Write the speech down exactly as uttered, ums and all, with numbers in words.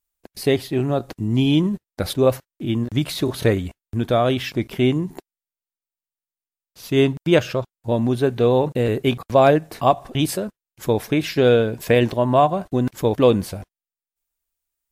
sechzehnhundertneun das Dorf in Vic-sur-Seille. Notarisch gegründet. Sind Wirtschaft, haben müssen da äh, Wald abrissen, für frische Felder machen und für Pflanzen.